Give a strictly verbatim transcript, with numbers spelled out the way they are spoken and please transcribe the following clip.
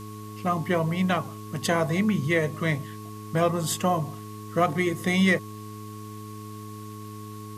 လောင်ပြောင်ပြီးနောက်မကြာသေးမီရက်အတွင်း Melbourne Storm ရဂ်ဘီအသင်းရဲ့